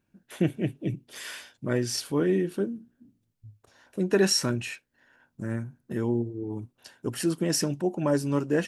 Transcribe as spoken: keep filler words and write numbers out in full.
Mas foi, foi, foi interessante, né? Eu, eu preciso conhecer um pouco mais do Nordeste